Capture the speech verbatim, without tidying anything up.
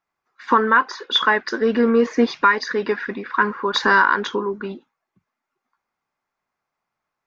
Von Matt schreibt regelmäßig Beiträge für die Frankfurter Anthologie.